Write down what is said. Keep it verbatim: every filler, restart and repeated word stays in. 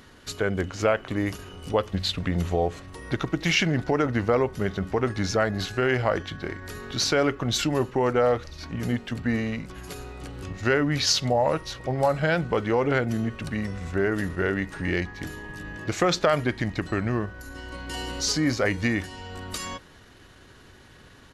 understand exactly what needs to be involved. The competition in product development and product design is very high today. To sell a consumer product, you need to be very smart on one hand, but on the other hand, you need to be very, very creative. The first time that entrepreneur sees idea